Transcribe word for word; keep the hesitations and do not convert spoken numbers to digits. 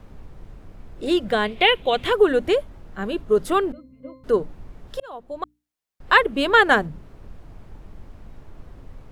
এই গানটার কথাগুলোতে আমি প্রচণ্ড বিরক্ত। কি অপমান আর বেমানান!